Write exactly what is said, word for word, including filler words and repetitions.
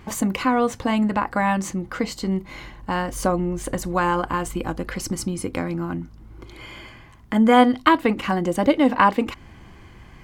Some carols playing in the background, some Christian uh, songs as well as the other Christmas music going on. And then Advent calendars. I don't know if Advent